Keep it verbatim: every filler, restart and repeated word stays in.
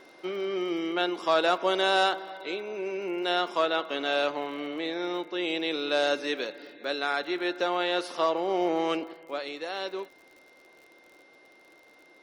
من خلقنا إنا خلقناهم من طين لازب بل عجبت ويسخرون وإذا ذكروا